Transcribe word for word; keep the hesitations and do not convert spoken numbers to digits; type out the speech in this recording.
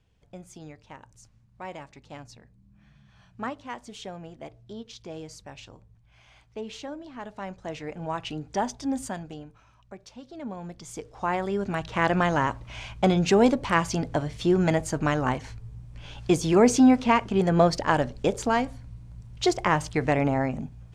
in senior cats, right after cancer. My cats have shown me that each day is special. They've shown me how to find pleasure in watching dust in the sunbeam or taking a moment to sit quietly with my cat in my lap and enjoy the passing of a few minutes of my life. Is your senior cat getting the most out of its life? Just ask your veterinarian.